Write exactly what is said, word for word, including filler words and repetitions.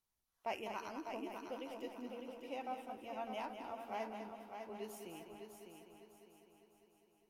Bei ihrer Ankunft berichteten die Rückkehrer von ihrer nervenaufreibenden Odyssee.